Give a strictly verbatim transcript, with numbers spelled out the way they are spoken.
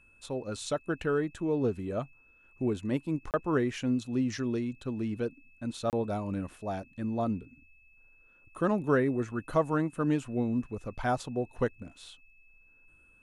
as secretary to Olivia, who was making preparations leisurely to leave it and settle down in a flat in London. Colonel Grey was recovering from his wound with a passable quickness.